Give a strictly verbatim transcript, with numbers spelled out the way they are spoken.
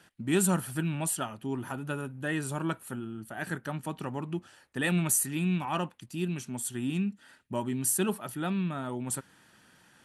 بيظهر في فيلم مصري على طول. الحد ده, ده, ده يظهر لك في ال... في اخر كام فتره برضو، تلاقي ممثلين عرب كتير مش مصريين بقوا بيمثلوا في افلام آه، ومسلسلات